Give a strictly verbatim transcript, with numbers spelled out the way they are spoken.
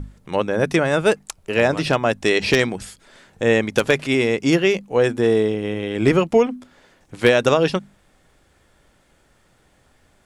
מאוד נהניתי מהעניין הזה, ראיינתי שם את שיימוס, מתאבק אירי, אוהד ליברפול, והדבר הראשון